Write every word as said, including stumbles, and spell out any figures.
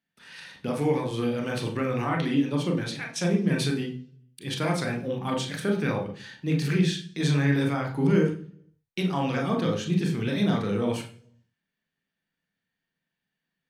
Daarvoor hadden ze mensen als Brandon Hartley en dat soort mensen. Ja, het zijn niet mensen die in staat zijn om auto's echt verder te helpen. Nick de Vries is een hele ervaren coureur in andere auto's. Niet de Formule één auto's, wel eens